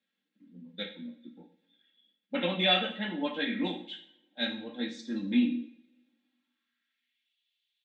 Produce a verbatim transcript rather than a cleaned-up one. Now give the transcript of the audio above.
You know, that would not be possible. But on the other hand, what I wrote and what I still mean